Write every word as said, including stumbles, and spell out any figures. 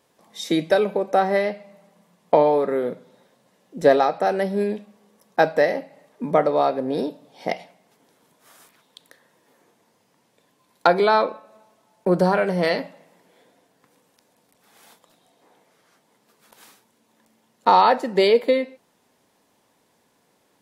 शीतल होता है और जलाता नहीं, अतः बड़वाग्नि है। अगला उदाहरण है, आज देख